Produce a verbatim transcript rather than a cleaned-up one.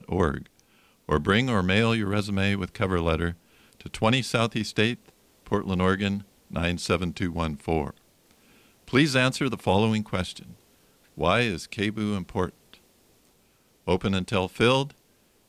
org, or bring or mail your resume with cover letter to twenty Southeast eighth, Portland, Oregon, nine seven two one four. Please answer the following question. Why is K B U important? Open until filled.